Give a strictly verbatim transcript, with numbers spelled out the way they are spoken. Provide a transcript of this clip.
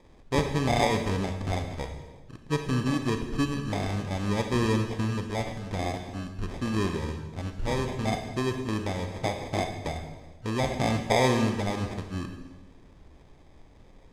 Working out is the next factor. This indeed was prudent man and reverencing the blessed God he pursued and perished not foolishly by a self-satisfaction, but yet on following the guidance of youth.